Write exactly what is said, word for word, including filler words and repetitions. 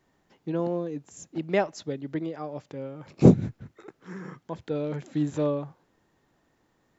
You know it's it melts when you bring it out of the of the freezer